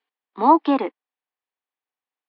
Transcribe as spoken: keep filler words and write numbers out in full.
設ける。